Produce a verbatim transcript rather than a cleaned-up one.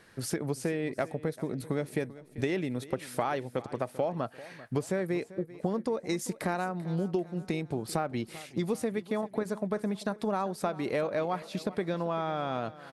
Você, você acompanha a discografia dele no Spotify, ou qualquer outra plataforma, você vai ver o quanto esse cara mudou com o tempo, sabe? E você vê que é uma coisa completamente natural, sabe? É, é um artista pegando uma,